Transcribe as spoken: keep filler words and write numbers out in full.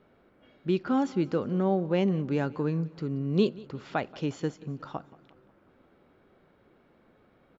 because we don't know when we are going to need to fight cases in court.